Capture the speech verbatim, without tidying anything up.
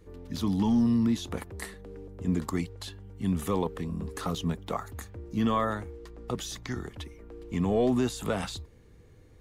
is a lonely speck in the great, enveloping cosmic dark, in our obscurity, in all this vast